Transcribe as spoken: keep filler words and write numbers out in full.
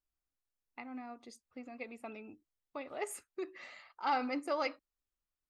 I don't know, just please don't get me something pointless. um, and so like